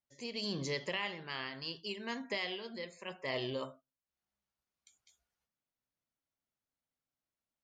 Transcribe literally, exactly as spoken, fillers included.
Stringe tra le mani il mantello del fratello.